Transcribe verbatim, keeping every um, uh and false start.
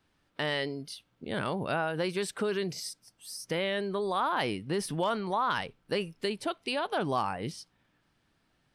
And, you know, uh, they just couldn't stand the lie, this one lie. They, they took the other lies